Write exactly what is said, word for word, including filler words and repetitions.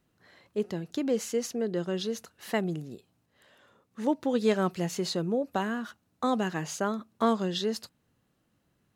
est un québécisme de registre familier. Vous pourriez remplacer ce mot par « embarrassant » en registre